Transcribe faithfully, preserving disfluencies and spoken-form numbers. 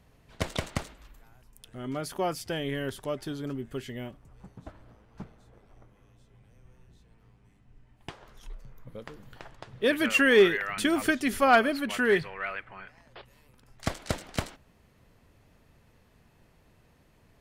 Alright, my squad's staying here. Squad two is gonna be pushing out. Infantry! two fifty-five, infantry!